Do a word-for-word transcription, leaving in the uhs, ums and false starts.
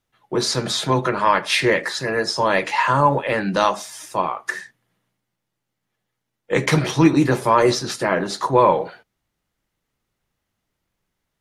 with some smoking hot chicks. And it's like, how in the fuck? It completely defies the status quo.